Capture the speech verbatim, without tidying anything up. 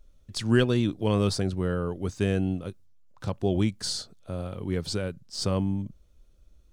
it's really one of those things where within a couple of weeks, uh, we have had some